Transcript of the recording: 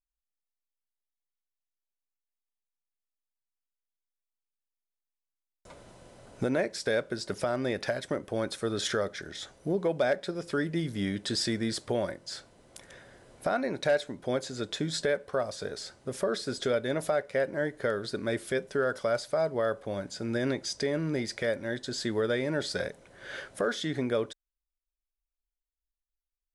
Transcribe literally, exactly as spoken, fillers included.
The next step is to find the attachment points for the structures. We'll go back to the three D view to see these points. Finding attachment points is a two-step process. The first is to identify catenary curves that may fit through our classified wire points and then extend these catenaries to see where they intersect. First, you can go to